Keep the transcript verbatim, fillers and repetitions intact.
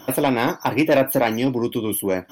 idazlana argitaratzeraino burutu duzue.